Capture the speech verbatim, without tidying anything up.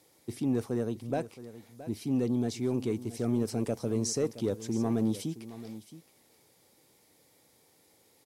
Le film de Frédéric Bach, le film d'animation qui a été fait en mille neuf cent quatre-vingt-sept, qui est absolument magnifique.